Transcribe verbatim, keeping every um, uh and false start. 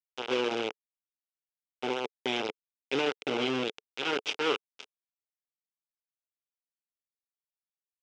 uh, uh, in, in our community, in our church.